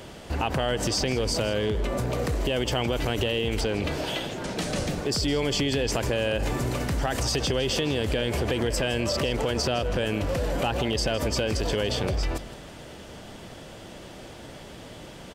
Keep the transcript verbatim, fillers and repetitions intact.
Our priority is singles, so yeah, we try and work on our games, and it's, you almost use it as like a practice situation, you know, going for big returns, game points up, and backing yourself in certain situations.